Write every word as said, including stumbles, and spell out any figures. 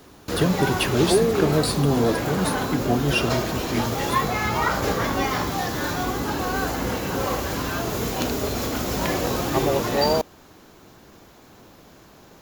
Тем перед человечеством открывается новая возможность и более широкие преимущества.